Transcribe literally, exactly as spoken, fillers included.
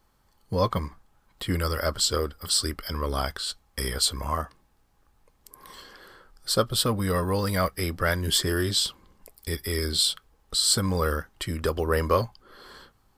Welcome to another episode of Sleep and Relax A S M R. This episode we are rolling out a brand new series. It is similar to Double Rainbow,